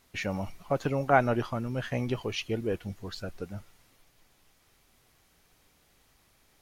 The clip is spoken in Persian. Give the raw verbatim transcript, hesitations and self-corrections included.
شما، بخاطر اون قناری خانم خنگ خوشگل بهتون فرصت دادم.